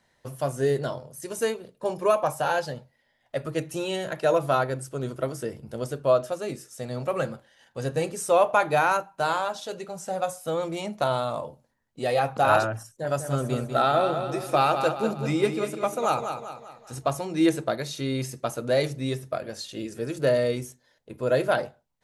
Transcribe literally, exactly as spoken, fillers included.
fazer. Não, se você comprou a passagem, é porque tinha aquela vaga disponível para você. Então você pode fazer isso, sem nenhum problema. Você tem que só pagar a taxa de conservação ambiental. E aí a taxa de Ah, conservação ambiental, de fato, é por dia que você passa lá. Se você passa um dia, você paga X, se passa dez dias, você paga X vezes dez e por aí vai.